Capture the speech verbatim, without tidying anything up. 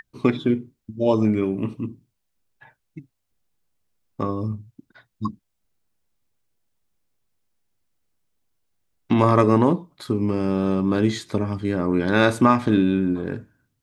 خش بوظ الجو. اه. مهرجانات ما ماليش صراحة فيها أوي، يعني أنا أسمعها في